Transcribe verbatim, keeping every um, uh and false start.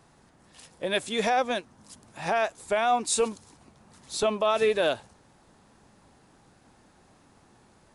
And if you haven't ha found some somebody to